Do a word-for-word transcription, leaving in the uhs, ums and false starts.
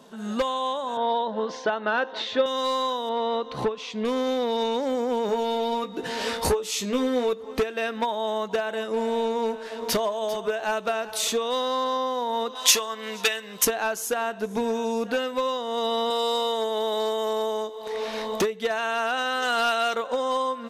الله صمد شد خوشنود خوشنود دل مادر او تا به ابد شد، چون بنت اسد بوده و دگر عمر